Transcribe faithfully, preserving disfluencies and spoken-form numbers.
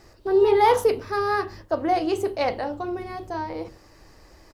มันมีเลขสิบห้ากับเลขยี่สิบเอ็ดแล้วก็ไม่แน่ใจ